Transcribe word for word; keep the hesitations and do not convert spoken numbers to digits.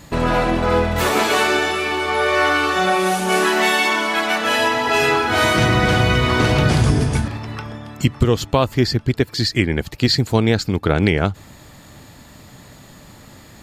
Οι προσπάθειες επίτευξης ειρηνευτικής συμφωνίας στην Ουκρανία